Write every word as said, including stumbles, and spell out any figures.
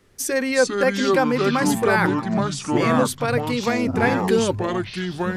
seria, seria tecnicamente, tecnicamente mais fraco, mais fraco, menos para quem vai entrar em campo.